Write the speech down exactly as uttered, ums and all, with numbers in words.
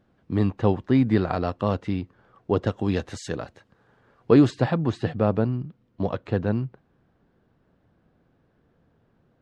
من توطيد العلاقات وتقوية الصلات. ويستحب استحبابا مؤكدا